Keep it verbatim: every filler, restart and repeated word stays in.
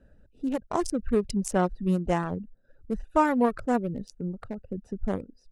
He had also proved himself to be endowed with far more cleverness than Lecoq had supposed.